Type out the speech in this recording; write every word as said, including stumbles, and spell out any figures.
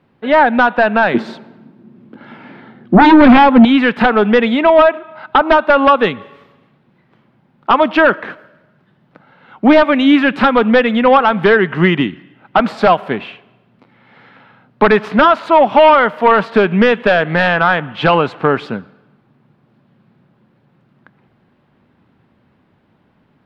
Yeah, I'm not that nice. We would have an easier time admitting, you know what? I'm not that loving. I'm a jerk. We have an easier time admitting, you know what? I'm very greedy. I'm selfish. But it's not so hard for us to admit that, man, I am a jealous person.